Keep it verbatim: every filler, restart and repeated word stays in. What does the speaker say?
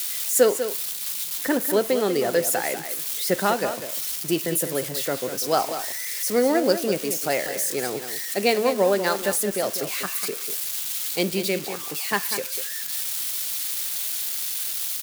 So, so kind of flipping kind of on the on other, the other side, side Chicago, Chicago defensively has struggled as well. well. So when we're looking at these players, you know, again, we're rolling out Justin Fields, we have to. And D J Moore, we have to.